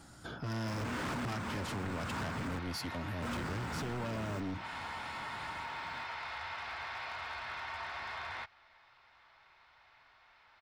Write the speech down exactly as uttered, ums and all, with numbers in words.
uh, a podcast where we watch crappy movies so you don't have to, right? So, um...